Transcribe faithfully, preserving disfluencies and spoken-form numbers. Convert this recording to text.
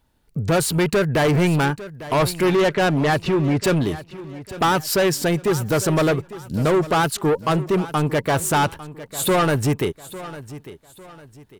दस मिटर डाइभिङमा अस्ट्रेलियाका म्याथ्यू मिचमले पाँच सय सैँतिस दशमलव नौ पाँचको अन्तिम अङ्कका साथ स्वर्ण जिते।